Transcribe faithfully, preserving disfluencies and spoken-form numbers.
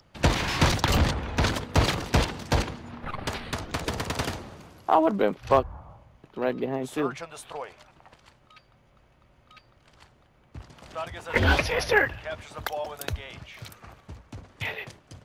I would have been fucked right behind too. Search and destroy. Targets are sistered. Captures the ball and engage. Get it.